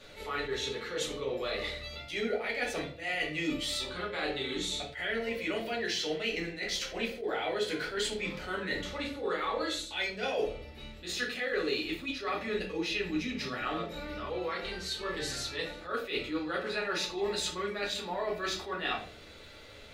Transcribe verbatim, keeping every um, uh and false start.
Find her so the curse will go away. Dude, I got some bad news. What kind of bad news? Apparently, if you don't find your soulmate in the next twenty-four hours, the curse will be permanent. twenty-four hours? I know. Mister Carolee, if we drop you in the ocean, would you drown? Uh, no, I can swim, Missus Smith. Perfect. You'll represent our school in the swimming match tomorrow versus Cornell.